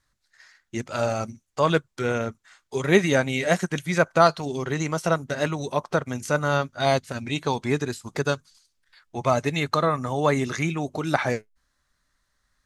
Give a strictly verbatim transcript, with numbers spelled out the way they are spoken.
يبقى طالب اوريدي يعني اخد الفيزا بتاعته اوريدي، مثلا بقاله اكتر من سنه قاعد في امريكا وبيدرس وكده، وبعدين يقرر ان هو يلغي له كل حياته